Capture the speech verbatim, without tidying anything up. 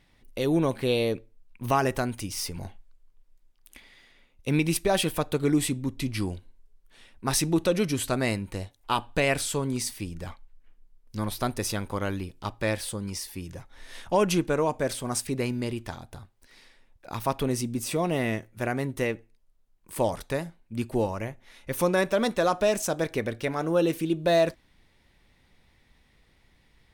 è uno che vale tantissimo. E mi dispiace il fatto che lui si butti giù, ma si butta giù giustamente, ha perso ogni sfida. Nonostante sia ancora lì, ha perso ogni sfida. Oggi però ha perso una sfida immeritata. Ha fatto un'esibizione veramente forte, di cuore, e fondamentalmente l'ha persa perché? Perché Emanuele Filiberto